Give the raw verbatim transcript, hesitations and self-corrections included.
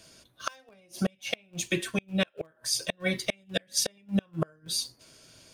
Highways may change between networks and retain their same numbers.